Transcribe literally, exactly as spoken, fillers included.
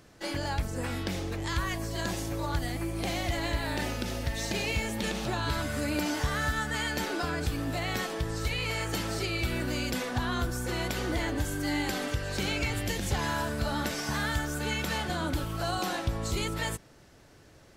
He loves her, but I just wanna hit her. She's the prom queen, I'm in the marching band. She is a cheerleader, I'm sitting in the stands. She gets the top on, I'm sleeping on the floor. She's been